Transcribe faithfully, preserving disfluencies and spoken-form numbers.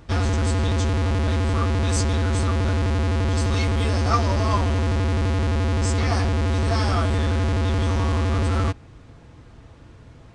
Suspension, like for a biscuit or something. Just leave me the hell alone. Scat, get down here.